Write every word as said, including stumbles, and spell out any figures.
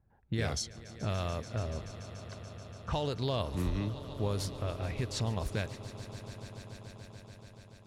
Yes. Uh, uh, Call It Love mm-hmm. was a, a hit song off that